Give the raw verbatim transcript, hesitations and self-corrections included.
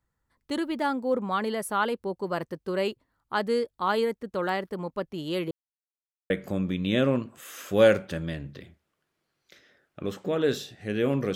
திருவிதாங்கூர் மாநில சாலைப் போக்குவரத்துத் துறை, அது ஆயிரத்து தொள்ளாயிரத்து முப்பத்தி ஏழில் reconvinieron fuertemente, a los cuales Gedeón